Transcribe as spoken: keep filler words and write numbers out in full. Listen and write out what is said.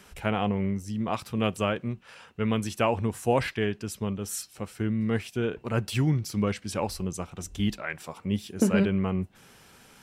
keine Ahnung, siebenhundert, achthundert Seiten. Wenn man sich da auch nur vorstellt, dass man das verfilmen möchte, oder Dune zum Beispiel ist ja auch so eine Sache, das geht einfach nicht, es mhm. sei denn, man